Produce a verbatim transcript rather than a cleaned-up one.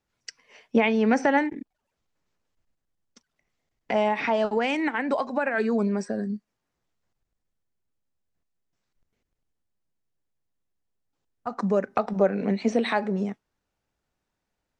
يعني مثلا آه، حيوان عنده اكبر عيون مثلا. اكبر اكبر من حيث الحجم يعني.